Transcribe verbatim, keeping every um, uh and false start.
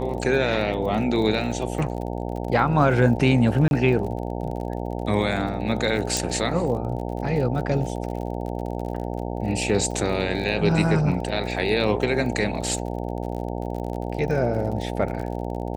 هو كده وعنده دقن صفرا. يا عم ارجنتيني وفي من غيره. هو ماك أليكسر صح؟ هو ايوه ماك أليكسر. ماشي يا اسطى، اللعبة دي كانت آه. ممتعة الحقيقة. هو كده كام كام أصلا؟ كده مش فارقة.